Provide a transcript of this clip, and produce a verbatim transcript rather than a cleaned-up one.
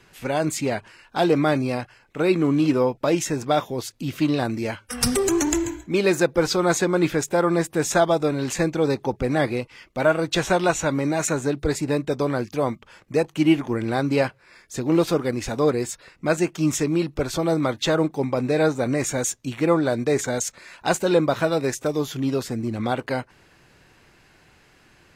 Francia, Alemania, Reino Unido, Países Bajos y Finlandia. Miles de personas se manifestaron este sábado en el centro de Copenhague para rechazar las amenazas del presidente Donald Trump de adquirir Groenlandia. Según los organizadores, más de quince mil personas marcharon con banderas danesas y groenlandesas hasta la Embajada de Estados Unidos en Dinamarca.